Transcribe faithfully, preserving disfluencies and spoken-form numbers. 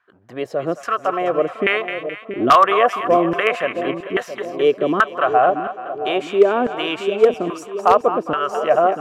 द्विसहस्रतमे वर्षे Laureus foundation इत्यस्य एकमात्रः एशिया देशीय संस्थापक सदस्यः